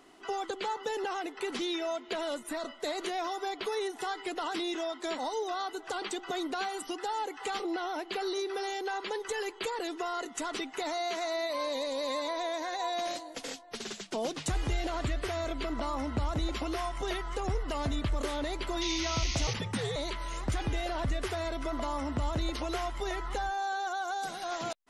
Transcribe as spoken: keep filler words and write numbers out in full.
ओट बाबे नानक दी ओट सिर ते जे होवे कोई सकदा नहीं रोक ओ आदतां च पैंदा ए सुधार करना गली मिले ना मंजिल घर बार छड्ड के ओ छड्डे ना जे पैर बंदा हुंदा नहीं फ्लॉप हिट हुंदा नहीं पुराने कोई यार छड्ड के छड्डे ना जे पैर बंदा हुंदा नहीं फ्लॉप हिट